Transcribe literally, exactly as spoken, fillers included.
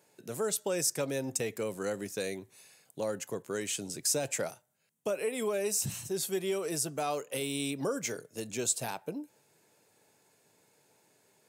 the first place, come in, take over everything, large corporations, et cetera. But anyways, this video is about a merger that just happened.